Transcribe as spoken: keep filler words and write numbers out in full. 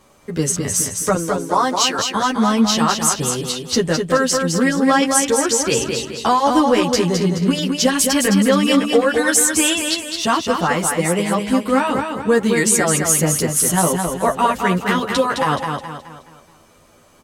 business. From the launch your online shop stage to the first real-life store stage, all the way to the we just hit a million orders stage, Shopify's there to help you grow. Whether you're selling scented soap or offering outdoor out.